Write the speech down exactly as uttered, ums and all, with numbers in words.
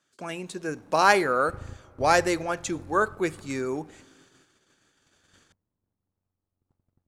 Explain to the buyer why they want to work with you.